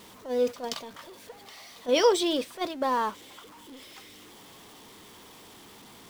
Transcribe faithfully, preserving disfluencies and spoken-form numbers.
Itt voltak a Józsi, Feriba,